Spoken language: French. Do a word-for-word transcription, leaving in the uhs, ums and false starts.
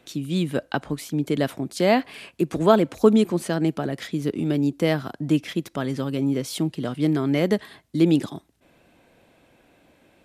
qui vivent à proximité de la frontière et pour voir les premiers concernés par la crise humanitaire décrite par les organisations qui leur viennent en aide, les migrants.